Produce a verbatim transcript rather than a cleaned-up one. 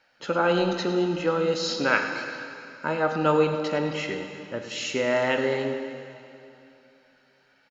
trying to enjoy a snack. I have no intention of sharing.